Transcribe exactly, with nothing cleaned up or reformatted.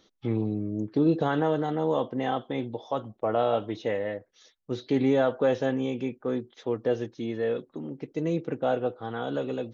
हम्म क्योंकि खाना बनाना वो अपने आप में एक बहुत बड़ा विषय है। उसके लिए आपको ऐसा नहीं है कि कोई छोटा सा चीज है, तुम कितने ही प्रकार का खाना, अलग अलग